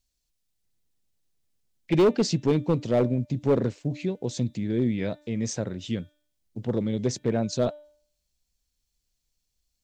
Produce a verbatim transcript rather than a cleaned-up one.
Creo que sí puedo encontrar algún tipo de refugio o sentido de vida en esa religión, o por lo menos de esperanza.